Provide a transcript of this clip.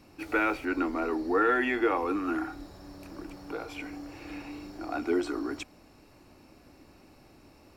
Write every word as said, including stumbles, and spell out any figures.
Bastard, no matter where you go, isn't there? Rich bastard. You know, there's a rich